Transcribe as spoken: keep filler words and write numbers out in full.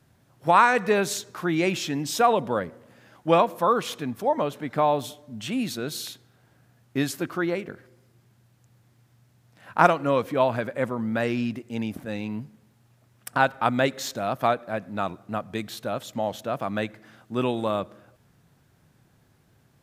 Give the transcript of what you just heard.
Why does creation celebrate? Well, first and foremost, because Jesus is the creator. I don't know if y'all have ever made anything. I, I make stuff, I, I, not, not big stuff, small stuff. I make little uh,